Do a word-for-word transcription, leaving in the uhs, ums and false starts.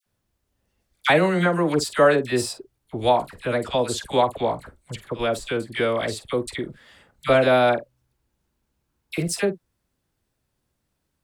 I don't remember what started this walk that I call the Squawk Walk, which a couple episodes ago I spoke to. But uh, it's a